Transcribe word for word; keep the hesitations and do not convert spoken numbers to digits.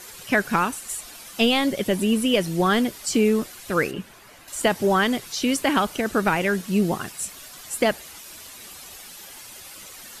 care costs, and it's as easy as one, two, three. Step one, choose the healthcare provider you want. Step